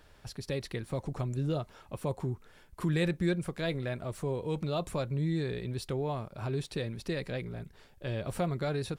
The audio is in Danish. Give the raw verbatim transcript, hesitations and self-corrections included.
statsgæld for at kunne komme videre, og for at kunne, kunne lette byrden for Grækenland, og få åbnet op for, at nye investorer har lyst til at investere i Grækenland. Og før man gør det, så